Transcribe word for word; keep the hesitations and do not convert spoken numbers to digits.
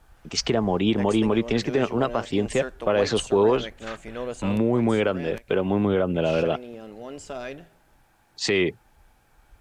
que es que era morir, morir, morir. Tienes que tener una paciencia para esos juegos muy, muy grande, pero muy, muy grande, la verdad. Sí.